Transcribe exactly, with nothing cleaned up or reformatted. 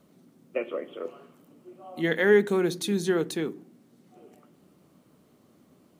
That's right, sir. Your area code is two zero two.